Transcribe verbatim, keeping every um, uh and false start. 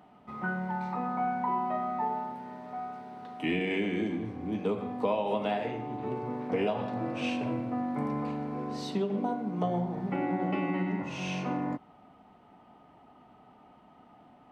D'une corneille blanche sur ma manche.